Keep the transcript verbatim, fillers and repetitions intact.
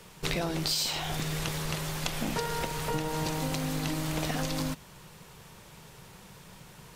piąć.